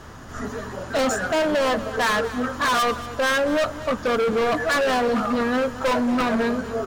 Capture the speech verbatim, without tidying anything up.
Esta lealtad a Octavio otorgó a la legión el cognomen